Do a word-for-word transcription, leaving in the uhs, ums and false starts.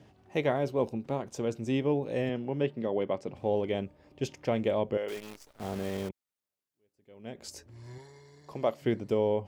Hey guys, welcome back to Resident Evil. Um, we're making our way back to the hall again, just to try and get our bearings and um, where to go next. Come back through the door,